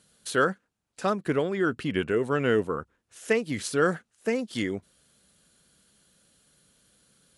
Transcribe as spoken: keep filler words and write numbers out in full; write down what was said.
Sir? Tom could only repeat it over and over. Thank you, sir. Thank you.